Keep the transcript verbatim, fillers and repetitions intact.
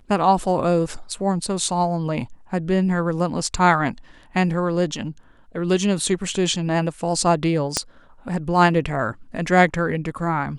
That awful oath, sworn so solemnly, had been her relentless tyrant, and her religion, a religion of superstition and of false ideals, had blinded her, and dragged her into crime.